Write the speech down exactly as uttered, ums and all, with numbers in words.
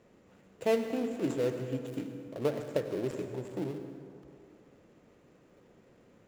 Canteen food is relatively cheap. I'm not expect to always get good food.